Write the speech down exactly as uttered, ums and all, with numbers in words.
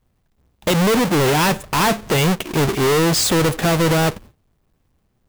admittedly, I I think it is sort of covered up.